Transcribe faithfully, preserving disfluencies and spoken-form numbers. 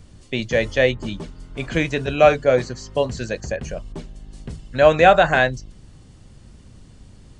B J J G, including the logos of sponsors, et cetera. Now, on the other hand,